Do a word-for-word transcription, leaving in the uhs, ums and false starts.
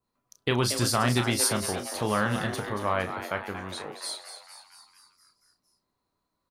It was designed to be simple to learn and to provide effective results.